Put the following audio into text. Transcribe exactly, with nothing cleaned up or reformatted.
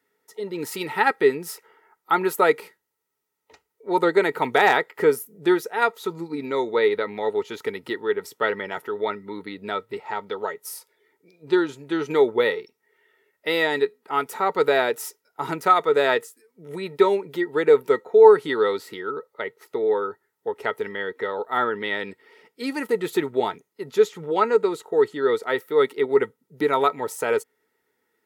ending scene happens, I'm just like, well, they're going to come back, because there's absolutely no way that Marvel's just going to get rid of Spider-Man after one movie now that they have the rights. There's there's no way. And on top of that, on top of that, we don't get rid of the core heroes here, like Thor or Captain America or Iron Man. Even if they just did one, just one of those core heroes, I feel like it would have been a lot more satisfying.